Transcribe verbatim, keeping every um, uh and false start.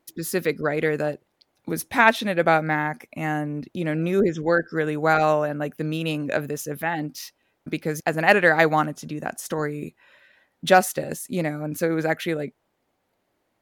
specific writer that was passionate about Mac and, you know, knew his work really well and like the meaning of this event, because as an editor, I wanted to do that story justice, you know, and so it was actually like